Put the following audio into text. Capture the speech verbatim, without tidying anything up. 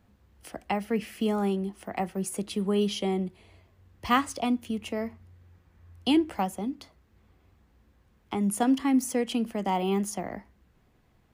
for every feeling, for every situation, past and future, and present, and sometimes searching for that answer